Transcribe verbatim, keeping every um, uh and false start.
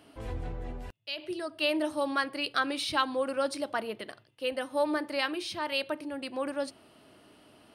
ఏపీలో కేంద్ర హోంమంత్రి అమిత్ షా మూడు రోజుల పర్యటన. కేంద్ర హోంమంత్రి అమిత్ షా రేపటి నుండి మూడు రోజుల